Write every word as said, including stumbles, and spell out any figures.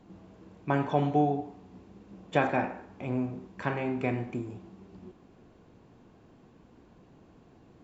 Mankombu Jagat and Kaneganti